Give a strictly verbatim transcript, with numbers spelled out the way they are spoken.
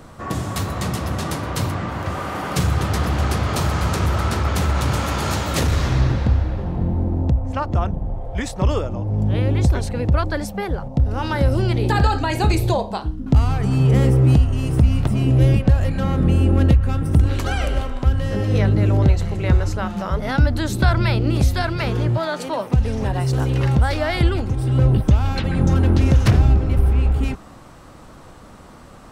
Zlatan, lyssnar du eller? Jag lyssnar. Ska vi prata eller spela? Mamma, jag är hungrig. Ta åt mig så vi stoppar. En hel del ordningsproblem med Zlatan. Ja, men du stör mig. Ni stör mig. Ni båda två. Lugna dig, Zlatan. Va, jag är lugn.